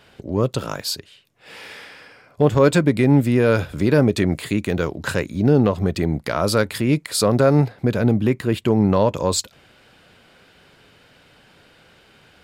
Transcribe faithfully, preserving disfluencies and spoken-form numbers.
Uhr dreißig. Und heute beginnen wir weder mit dem Krieg in der Ukraine noch mit dem Gaza-Krieg, sondern mit einem Blick Richtung Nordost.